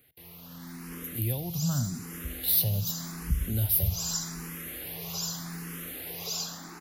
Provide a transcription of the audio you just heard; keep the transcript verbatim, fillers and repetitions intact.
The old man said nothing.